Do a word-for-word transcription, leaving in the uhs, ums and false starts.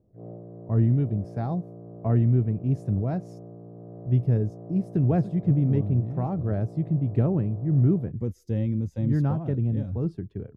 Are you moving south? Are you moving east and west? Because east and west, you can be making progress. You can be going. You're moving. But staying in the same spot. You're not getting any closer to it.